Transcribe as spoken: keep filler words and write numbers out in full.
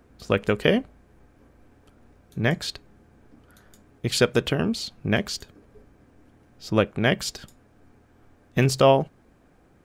Select OK. Next. Accept the terms. Next. Select Next. Install.